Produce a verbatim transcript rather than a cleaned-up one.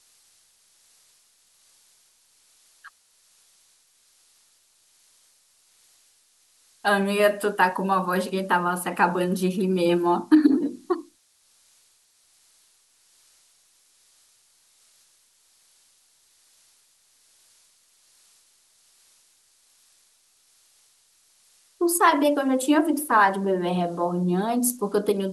Amiga, tu tá com uma voz de quem tava se acabando de rir mesmo, ó. Tu sabia que eu já tinha ouvido falar de bebê reborn antes, porque eu tenho